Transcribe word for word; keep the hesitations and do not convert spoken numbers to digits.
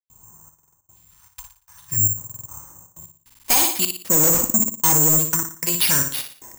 Amen. Thank you for listening to audio from Free Church.